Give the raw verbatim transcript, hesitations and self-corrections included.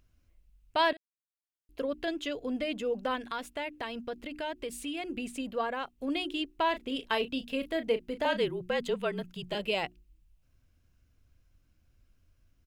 भारत दे त्रोतन च उं'दे जोगदान आस्तै टाइम पत्रिका ते सी.ऐन्न.बी.सी. द्वारा उ'नें गी भारती आई. टी. खेतर दे पिता दे रूपै च वर्णत कीता गेआ ऐ।